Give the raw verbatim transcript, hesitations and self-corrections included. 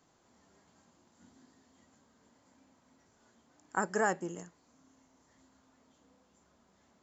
ограбили